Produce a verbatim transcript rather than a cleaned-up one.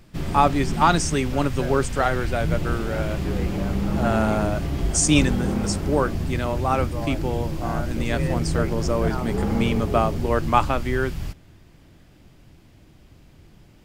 obvious, honestly, one of the worst drivers I've ever uh, uh, seen in the, in the sport. You know, a lot of people uh, in the F one circles always make a meme about Lord Mahavir,